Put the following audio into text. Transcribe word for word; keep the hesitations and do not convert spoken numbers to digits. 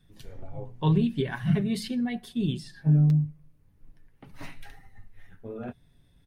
Olivia, have you seen my keys? Hello. Well, that